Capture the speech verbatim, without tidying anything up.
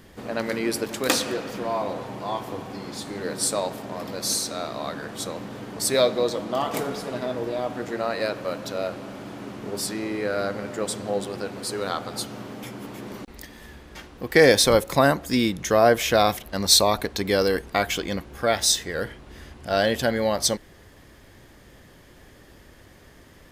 And I'm going to use the twist grip throttle off of the scooter itself on this uh, auger. So we'll see how it goes. I'm not sure if it's going to handle the amperage or not yet, but uh, we'll see. Uh, I'm going to drill some holes with it and we'll see what happens. Okay, so I've clamped the drive shaft and the socket together actually in a press here. Uh, anytime you want some